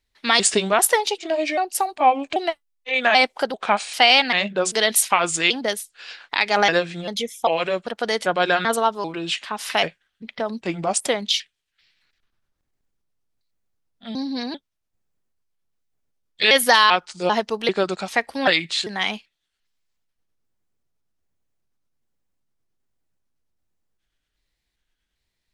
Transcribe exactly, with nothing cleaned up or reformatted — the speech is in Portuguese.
Mas tem bastante aqui na região de São Paulo também. Na época do café, né, das grandes fazendas, a galera vinha de fora para poder trabalhar nas lavouras de café. Então, tem bastante. Uhum. Exato, da República do Café com Leite, né?